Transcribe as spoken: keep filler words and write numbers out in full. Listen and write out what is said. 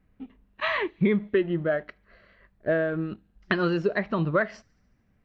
Geen piggyback. Um, en als hij zo echt aan het weg